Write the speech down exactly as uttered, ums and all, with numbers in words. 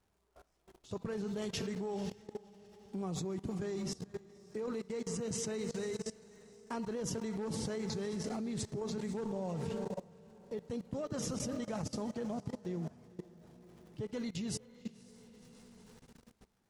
Seu presidente ligou umas oito vezes, eu liguei dezesseis vezes, a Andressa ligou seis vezes, a minha esposa ligou nove. Ele tem toda essa ligação que ele não atendeu. O que, que ele disse?